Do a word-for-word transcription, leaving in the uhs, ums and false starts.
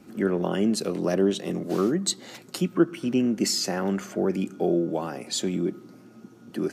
your lines of letters and words, keep repeating the sound for the O Y. So you would do a